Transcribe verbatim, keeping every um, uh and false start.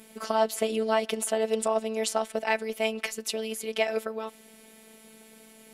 collabs that you like instead of involving yourself with everything, because it's really easy to get overwhelmed.